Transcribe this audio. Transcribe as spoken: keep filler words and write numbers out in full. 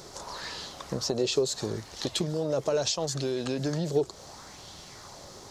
Donc c'est des choses que, que tout le monde n'a pas la chance de, de, de vivre.